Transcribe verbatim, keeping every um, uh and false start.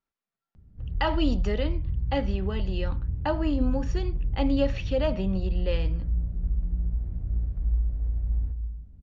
A wi yeddren ad iwali, a wi yemmuten ad n-yaf kra din yellan.